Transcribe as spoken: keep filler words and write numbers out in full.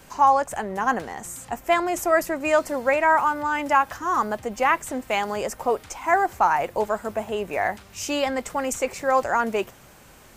Alcoholics Anonymous. A family source revealed to radar online dot com that the Jackson family is, quote, terrified over her behavior. She and the twenty-six-year-old are on vacation